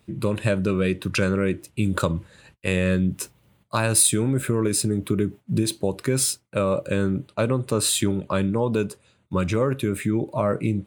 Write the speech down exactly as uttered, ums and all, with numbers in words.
don't have the way to generate income. And I assume if you're listening to the, this podcast, uh, and I don't assume, I know that majority of you are in